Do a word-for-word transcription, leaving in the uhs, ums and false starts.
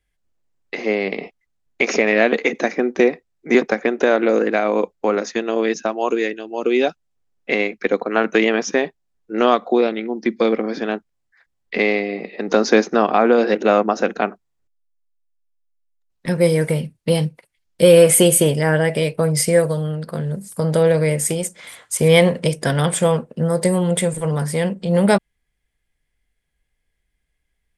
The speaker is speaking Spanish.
Eh, en general, esta gente, digo, esta gente habló de la o- población obesa mórbida y no mórbida, eh, pero con alto I M C, no acude a ningún tipo de profesional. Eh, entonces, no, hablo desde el lado más cercano. Ok, ok, bien. Eh, sí, sí, la verdad que coincido con, con, con todo lo que decís. Si bien esto, ¿no? Yo no tengo mucha información y nunca